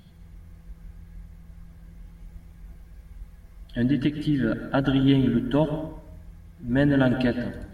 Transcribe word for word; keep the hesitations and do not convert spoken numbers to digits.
Un détective, Adrien Le Thor, mène l'enquête.